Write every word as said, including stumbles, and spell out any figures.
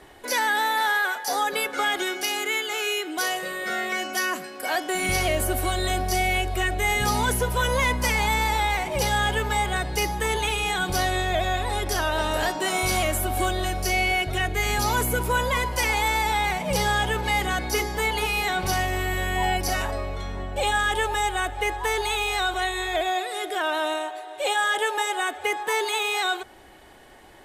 तितलियां वर्गा यार मेरा तितलियां